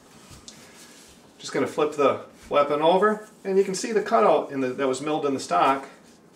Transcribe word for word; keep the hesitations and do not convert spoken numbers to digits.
Just going to flip the weapon over, and you can see the cutout in the, that was milled in the stock